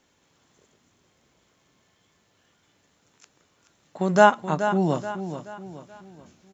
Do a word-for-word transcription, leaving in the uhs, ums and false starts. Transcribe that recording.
куда акула